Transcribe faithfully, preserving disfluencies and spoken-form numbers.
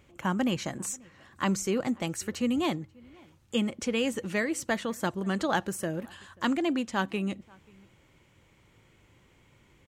combinations. I'm Sue, and thanks for tuning in. In today's very special supplemental episode, I'm going to be talking